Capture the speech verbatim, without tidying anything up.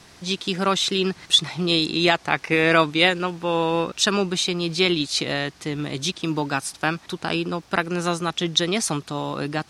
dzikich roślin. Przynajmniej ja tak robię, no bo czemu by się nie dzielić tym dzikim bogactwem? Tutaj no, pragnę zaznaczyć, że nie są to gatunki